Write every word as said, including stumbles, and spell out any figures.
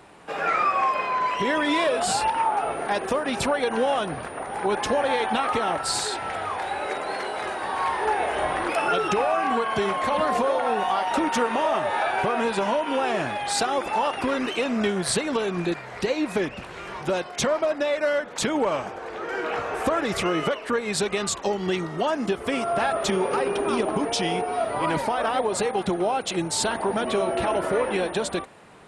Here he is at thirty-three and one with twenty-eight knockouts. Adorned with the colorful accoutrement from his homeland, South Auckland in New Zealand, David the Terminator Tua. thirty-three victories against only one defeat, that to Ike Iwabuchi in a fight I was able to watch in Sacramento, California just a